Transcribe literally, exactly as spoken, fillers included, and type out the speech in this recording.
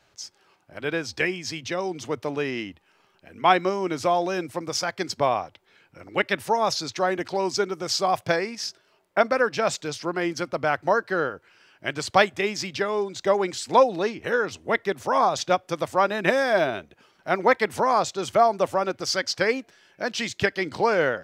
And it is Daisy Jones with the lead. And My Moon is all in from the second spot. And Wicked Frost is trying to close into the soft pace. And Better Justice remains at the back marker. And despite Daisy Jones going slowly, here's Wicked Frost up to the front in hand. And Wicked Frost has found the front at the sixteenth, and she's kicking clear.